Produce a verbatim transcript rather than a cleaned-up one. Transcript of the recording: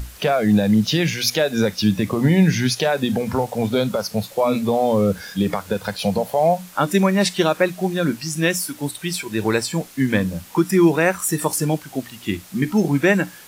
qu'à une amitié, jusqu'à des activités communes, jusqu'à des bons plans qu'on se donne parce qu'on se croise dans euh, les parcs d'attractions d'enfants. Un témoignage qui rappelle combien le business se construit sur des relations humaines. Côté horaire, c'est forcément plus compliqué. Mais pour Ruben,